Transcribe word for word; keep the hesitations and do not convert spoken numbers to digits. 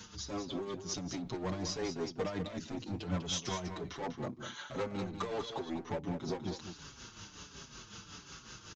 It sounds weird to some people when I say this, but I do think Inter have a striker problem. I don't mean a goal-scoring problem, because obviously